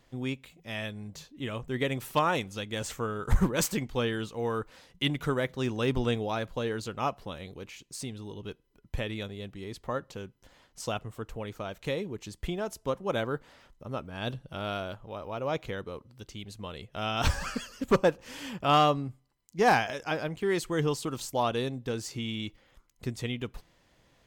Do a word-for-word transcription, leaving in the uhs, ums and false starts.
week, and you know they're getting fines, I guess, for resting players or incorrectly labeling why players are not playing, which seems a little bit petty on the N B A's part to slap him for twenty-five K, which is peanuts, but whatever. I'm not mad. Uh, why, why do I care about the team's money? Uh, but um, yeah, I, I'm curious where he'll sort of slot in. Does he continue to play